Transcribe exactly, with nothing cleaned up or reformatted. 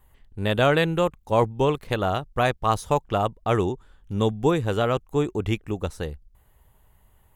নেদাৰলেণ্ডত korfball খেলা প্ৰায় পাঁচশ ক্লাব আৰু নব্বৈ হাজাৰতকৈ অধিক লোক আছে।